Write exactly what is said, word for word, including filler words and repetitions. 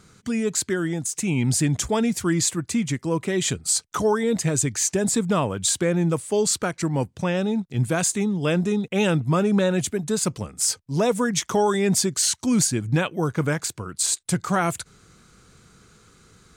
Experienced teams in twenty-three strategic locations. Corient has extensive knowledge spanning the full spectrum of planning, investing, lending, and money management disciplines. Leverage Corient's exclusive network of experts to craft